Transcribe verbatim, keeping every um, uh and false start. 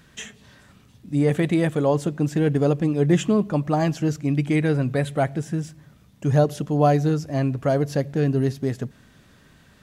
The F A T F will also consider developing additional compliance risk indicators and best practices to help supervisors and the private sector in the risk-based approach.